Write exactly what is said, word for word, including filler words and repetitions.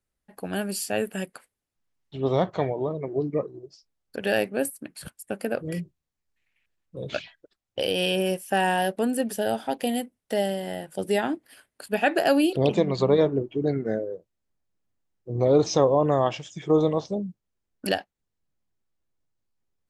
تهكم، انا مش عايزه تهكم. مش بتهكم والله، انا بقول رأيي بس. تقول رايك بس، ماشي خلاص لو كده اوكي. مم. ماشي. إيه فبونزل بصراحه كانت آه، فظيعه. كنت بحب قوي سمعت ال... النظرية اللي بتقول ان ان إلسا وأنا شفتي فروزن اصلا؟ لا.